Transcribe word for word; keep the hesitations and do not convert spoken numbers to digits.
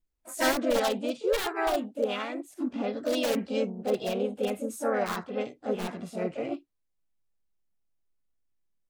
Sandra, like, did you ever, like, dance competitively, or did, like, Andy's dancing start after it, like, after the surgery?